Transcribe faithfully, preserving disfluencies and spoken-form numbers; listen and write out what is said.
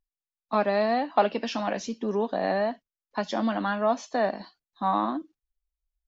آره، حالا که به شما رسید دروغه؟ پس جان مال من راسته ها؟